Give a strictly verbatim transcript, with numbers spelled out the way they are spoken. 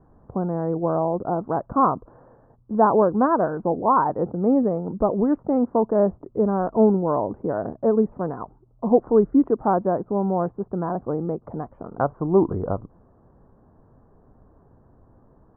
multidisciplinary world of rec comp. That work matters a lot. It's amazing, but we're staying focused in our own world here, at least for now. Hopefully future projects will more systematically make connections. Absolutely. Um,